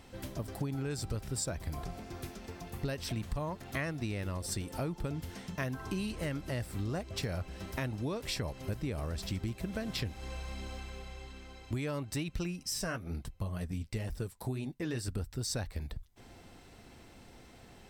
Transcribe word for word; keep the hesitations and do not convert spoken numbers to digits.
of Queen Elizabeth the Second. Bletchley Park and the N R C Open, and E M F Lecture and Workshop at the R S G B Convention. We are deeply saddened by the death of Queen Elizabeth the Second.